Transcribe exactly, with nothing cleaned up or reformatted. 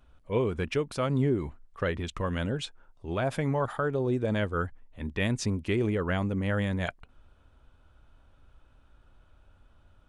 "Oh, the joke's on you," cried his tormentors, laughing more heartily than ever and dancing gaily around the marionette.